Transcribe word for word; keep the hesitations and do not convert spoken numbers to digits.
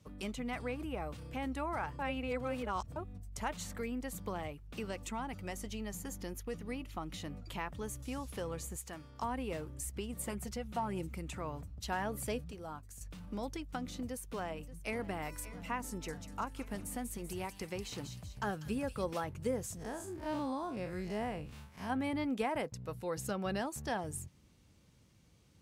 internet radio, Pandora, touchscreen display, electronic messaging assistance with read function, capless fuel filler system, audio, speed-sensitive volume control, child safety locks, multifunction display, airbags, passenger, occupant sensing deactivation. A vehicle like this doesn't come along every day. Come in and get it before someone else does.